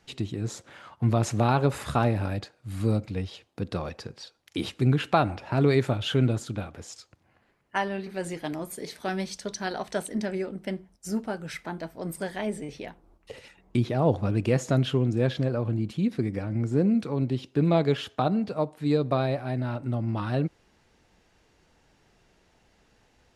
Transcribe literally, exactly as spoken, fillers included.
wichtig ist und was wahre Freiheit wirklich bedeutet. Ich bin gespannt. Hallo Eva, schön, dass du da bist. Hallo lieber Siranus, ich freue mich total auf das Interview und bin super gespannt auf unsere Reise hier. Ich auch, weil wir gestern schon sehr schnell auch in die Tiefe gegangen sind und ich bin mal gespannt, ob wir bei einer normalen